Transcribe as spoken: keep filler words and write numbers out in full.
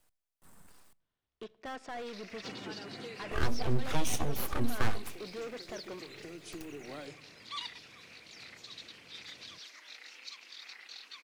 ഇക്താസായി വിഭജിച്ചു. അത് ഉദ്യോഗസ്ഥർക്കും